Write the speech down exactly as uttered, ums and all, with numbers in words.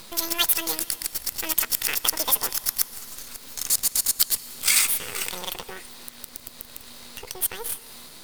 Green light standing on the top part that will be visible. Bring it a bit more. Pumpkin spice.